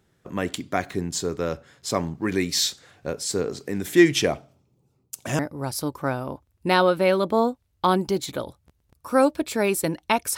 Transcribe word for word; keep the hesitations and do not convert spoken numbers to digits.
make it back into the some release uh, in the future. Russell Crowe, now available on digital. Crowe portrays an ex